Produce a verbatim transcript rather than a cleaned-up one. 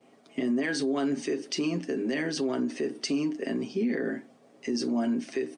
And there's one fifteenth, and there's one fifteenth, and here is one fifteenth.